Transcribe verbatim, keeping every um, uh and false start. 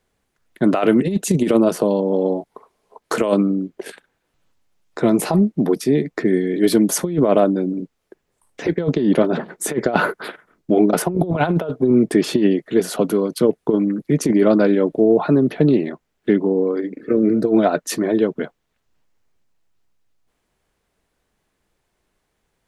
그냥 나름 일찍 일어나서 그런, 그런 삶? 뭐지? 그 요즘 소위 말하는 새벽에 일어나는 새가 뭔가 성공을 한다는 듯이 그래서 저도 조금 일찍 일어나려고 하는 편이에요. 그리고 그런 운동을 아침에 하려고요.